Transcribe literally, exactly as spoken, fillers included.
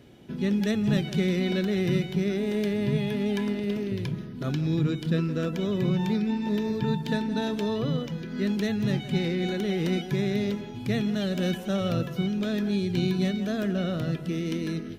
ಎಂದೆನ್ನ ಕೇಳಲೇಕೆ ನಮ್ಮೂರು ಚಂದವೋ ನಿಮ್ಮೂರು ಚಂದವೋ ಎಂದೆನ್ನ ಕೇಳಲೇಕೆ ಕೆನ್ನರಸ ಸುಮ್ಮನಿರಿ ಎಂದಳಾಕೆ